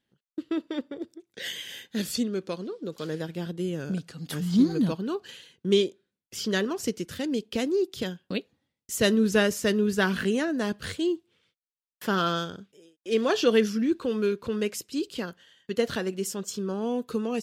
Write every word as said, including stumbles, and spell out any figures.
Un film porno, donc on avait regardé euh, mais comme tout un film monde. porno, mais finalement c'était très mécanique. Oui. Ça nous a, ça nous a rien appris. Enfin, et moi j'aurais voulu qu'on me, qu'on m'explique, peut-être avec des sentiments, comment est-ce